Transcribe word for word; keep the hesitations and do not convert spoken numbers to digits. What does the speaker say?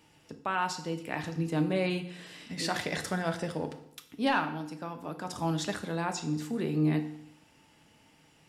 De Pasen deed ik eigenlijk niet aan mee. Ik zag je echt gewoon heel erg tegenop. Ja, want ik had, ik had gewoon een slechte relatie met voeding.